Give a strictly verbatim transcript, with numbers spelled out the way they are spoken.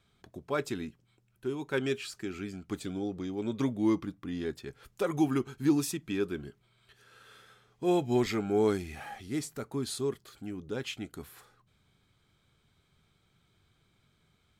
покупателей, то его коммерческая жизнь потянула бы его на другое предприятие, торговлю велосипедами. О, боже мой, есть такой сорт неудачников.